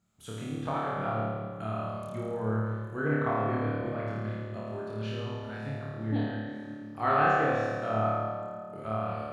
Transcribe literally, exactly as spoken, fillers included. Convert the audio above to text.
So can you talk about um, your? We're gonna call we have a, we like to make up words on the show, and I think we're our last guest. Uh, uh,